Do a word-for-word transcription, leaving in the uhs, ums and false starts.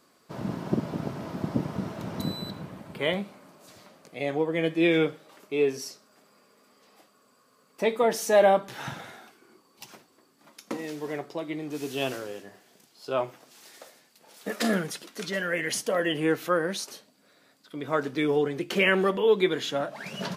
Okay, and what we're going to do is take our setup and we're going to plug it into the generator. So let's get the generator started here first. It's going to be hard to do holding the camera, but we'll give it a shot.